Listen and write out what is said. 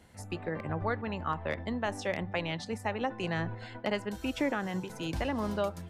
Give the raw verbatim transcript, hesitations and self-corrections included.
speaker, and award-winning author, investor, and financially savvy Latina that has been featured on N B C, Telemundo,